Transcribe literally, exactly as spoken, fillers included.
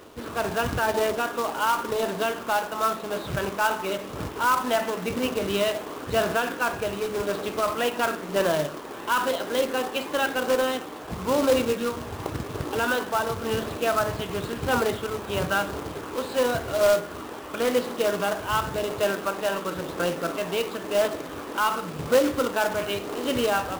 इसका रिजल्ट आ जाएगा तो आपने रिजल्ट का तमाम सेमेस्टर निकाल के आपने अपनी डिग्री के लिए या रिजल्ट कार्ड के लिए यूनिवर्सिटी को अप्लाई कर देना है। आपने अप्लाई कर किस तरह कर देना है, वो मेरी वीडियो अल्लामा इकबाल ओपन यूनिवर्सिटी के हवाले से जो सिलसिला मैंने शुरू किया था उस प्लेलिस्ट के अंदर आप मेरे चैनल पर चैनल को सब्सक्राइब करके देख सकते हैं। आप बिल्कुल घर बैठे इजीली आप